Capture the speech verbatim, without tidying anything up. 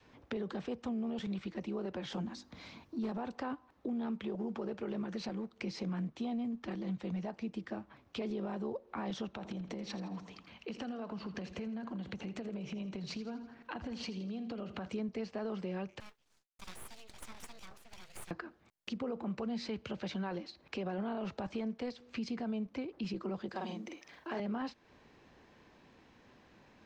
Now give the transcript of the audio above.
pero que afecta a un número significativo de personas y abarca un amplio grupo de problemas de salud que se mantienen tras la enfermedad crítica que ha llevado a esos pacientes a la U C I. Esta nueva consulta externa con especialistas de medicina intensiva hace el seguimiento a los pacientes dados de alta. El equipo lo componen seis profesionales que valoran a los pacientes físicamente y psicológicamente. Además,